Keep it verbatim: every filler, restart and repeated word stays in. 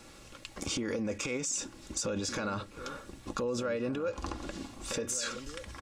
here in the case, so it just kind of goes right into it, fits